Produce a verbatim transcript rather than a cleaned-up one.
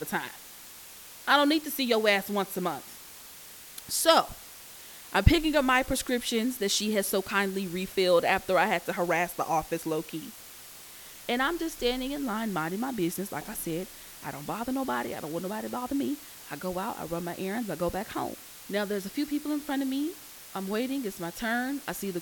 the time. I don't need to see your ass once a month. So, I'm picking up my prescriptions that she has so kindly refilled after I had to harass the office low-key. And I'm just standing in line, minding my business. Like I said, I don't bother nobody. I don't want nobody to bother me. I go out, I run my errands, I go back home. Now, there's a few people in front of me. I'm waiting. It's my turn. I see the